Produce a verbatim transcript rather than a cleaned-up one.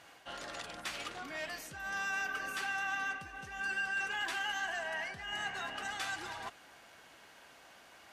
मेरे साथ साथ चल रहा है यादों का